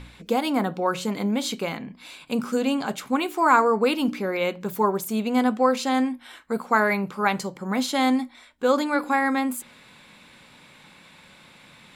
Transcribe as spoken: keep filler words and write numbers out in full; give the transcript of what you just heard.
getting an abortion in Michigan, including a twenty-four hour waiting period before receiving an abortion, requiring parental permission, building requirements,